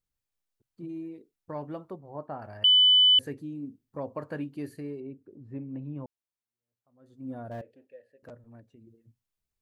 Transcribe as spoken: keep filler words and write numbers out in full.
कि प्रॉब्लम तो बहुत आ रहा है। जैसे कि प्रॉपर तरीके से एक जिम नहीं हो, समझ नहीं आ रहा है कि कैसे करना चाहिए।